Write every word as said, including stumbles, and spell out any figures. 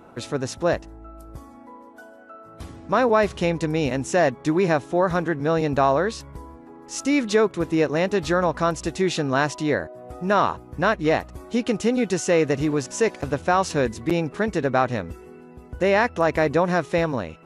for the split. My wife came to me and said, "Do we have four hundred million dollars? Steve joked with the Atlanta Journal-Constitution last year. Nah, not yet. He continued to say that he was sick of the falsehoods being printed about him. They act like I don't have family.